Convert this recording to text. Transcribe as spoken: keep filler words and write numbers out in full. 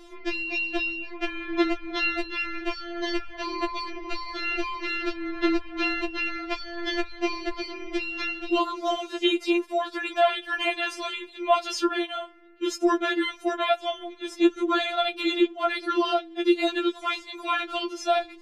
Welcome home to eighteen four thirty-nine Hernandez Lane in Monte Sereno. This four-bedroom, four-bath home is hidden away on a gated one-acre lot at the end of a quaint and quiet cul-de-sac.